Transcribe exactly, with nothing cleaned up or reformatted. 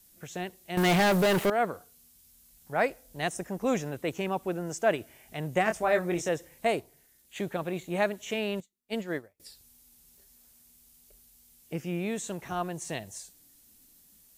percent, and they have been forever. Right? And that's the conclusion that they came up with in the study. And that's why everybody says, hey, shoe companies, you haven't changed injury rates. If you use some common sense,